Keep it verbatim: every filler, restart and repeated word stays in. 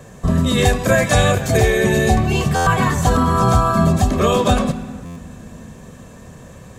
y entregarte mi corazón. Robar